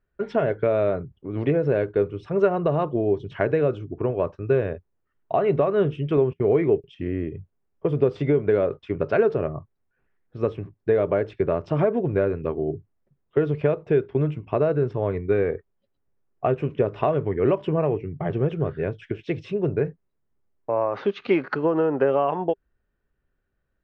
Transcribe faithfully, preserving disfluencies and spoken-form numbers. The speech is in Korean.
한참 약간 우리 회사 약간 좀 상장한다 하고 좀 잘 돼가지고 그런 것 같은데 아니 나는 진짜 너무 지금 어이가 없지. 그래서 나 지금 내가 지금 나 잘렸잖아. 그래서 나 지금 내가 말했지 나차 할부금 내야 된다고. 그래서 걔한테 돈을 좀 받아야 되는 상황인데 아니 좀 야 다음에 뭐 연락 좀 하라고 좀 말 좀 해주면 안 돼요? 솔직히 솔직히 친구인데. 아, 솔직히 그거는 내가 한번